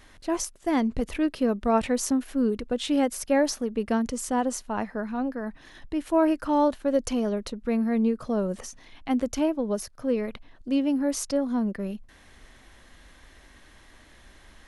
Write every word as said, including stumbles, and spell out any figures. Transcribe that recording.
Just then Petruchio brought her some food, but she had scarcely begun to satisfy her hunger before he called for the tailor to bring her new clothes, and the table was cleared, leaving her still hungry.